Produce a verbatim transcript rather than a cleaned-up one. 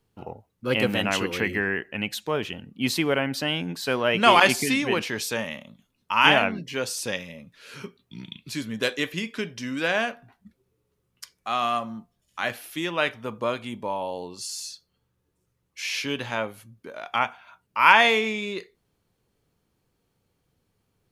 Like and eventually. Then I would trigger an explosion. You see what I'm saying? So like, no, it, I it see been... what you're saying. I'm yeah. just saying, excuse me, that if he could do that, um, I feel like the buggy balls should have. I I